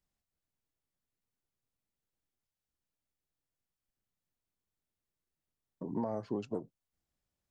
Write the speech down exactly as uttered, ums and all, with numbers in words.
ما اعرفوش برضه.